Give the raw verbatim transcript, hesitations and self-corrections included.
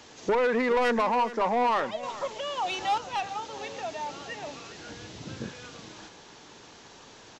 Where did he learn to honk the horn? I don't know. He knows how to roll the window down too.